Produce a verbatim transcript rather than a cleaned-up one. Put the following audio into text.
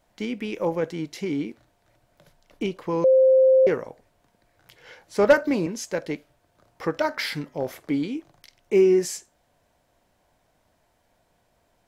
dB over dt equals zero. So that means that the production of B is